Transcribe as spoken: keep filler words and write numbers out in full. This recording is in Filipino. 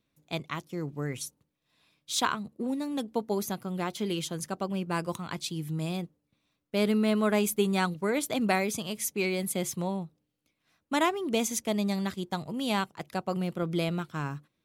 and at your worst. Siya ang unang nagpo-post ng congratulations kapag may bago kang achievement. Pero memorize din niya ang worst embarrassing experiences mo. Maraming beses ka na niyang nakitang umiyak at kapag may problema ka,